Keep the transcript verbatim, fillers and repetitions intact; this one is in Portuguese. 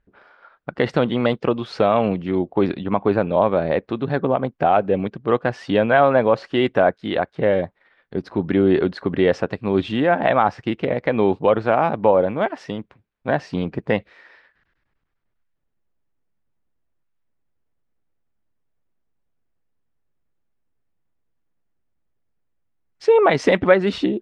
A questão de uma introdução de, o coisa, de uma coisa nova é tudo regulamentado, é muito burocracia, não é um negócio que tá aqui, aqui é eu descobri, eu descobri essa tecnologia, é massa, aqui que é, que é novo, bora usar, bora. Não é assim, pô. Não é assim, que tem. Sim, mas sempre vai existir.